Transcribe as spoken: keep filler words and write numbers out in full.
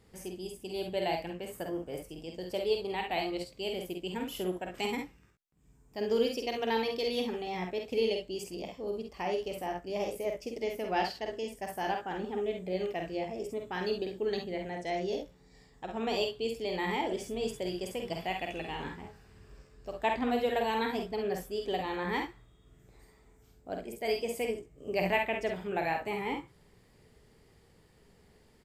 Recipes के लिए bell icon पे ज़रूर प्रेस कीजिए। तो चलिए बिना टाइम वेस्ट किए रेसिपी हम शुरू करते हैं। तंदूरी चिकन बनाने के लिए हमने यहाँ पे थ्री लेग पीस लिया है, वो भी थाई के साथ लिया है। इसे अच्छी तरह से वॉश करके इसका सारा पानी हमने ड्रेन कर लिया है। इसमें पानी बिल्कुल नहीं रहना चाहिए। अब हमें एक पीस लेना है और इसमें इस तरीके से गहरा कट लगाना है। तो कट हमें जो लगाना है एकदम नज़दीक लगाना है और इस तरीके से गहरा कट जब हम लगाते हैं